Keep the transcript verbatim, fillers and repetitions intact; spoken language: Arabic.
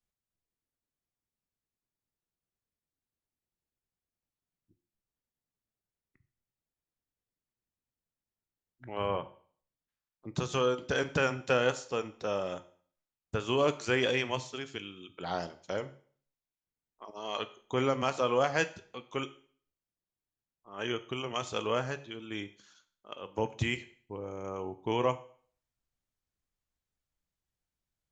اه. انت سو... انت انت انت يا اسطى، انت انت ذوقك زي اي مصري في ال- في العالم، فاهم؟ انا كل ما اسال واحد، كل ايوه كل ما اسال واحد يقول لي آه، بوب دي و... وكوره.